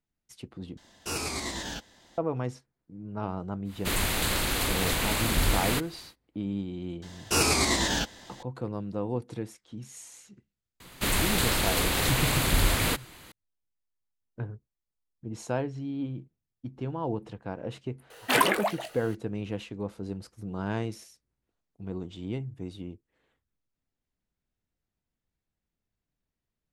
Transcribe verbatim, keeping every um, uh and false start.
tipos de... Tava mais na, na mídia, é, a Cyrus e... Qual que é o nome da outra? Esqueci... Uhum. Miley Cyrus e... E tem uma outra, cara. Acho que a própria Katy Perry também já chegou a fazer músicas mais com melodia, em vez de...